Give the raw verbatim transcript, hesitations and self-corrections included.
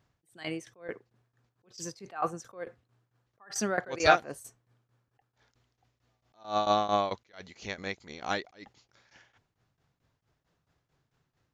It's nineties court, which is a two thousands court. Parks and Rec or What's The that? Office. Oh God, you can't make me. I, I